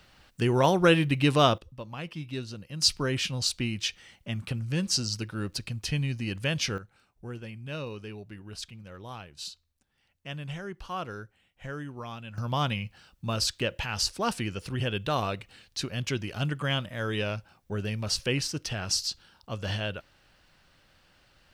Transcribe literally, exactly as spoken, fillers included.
They were all ready to give up, but Mikey gives an inspirational speech and convinces the group to continue the adventure where they know they will be risking their lives. And in Harry Potter, Harry, Ron, and Hermione must get past Fluffy, the three-headed dog, to enter the underground area where they must face the tests of the head.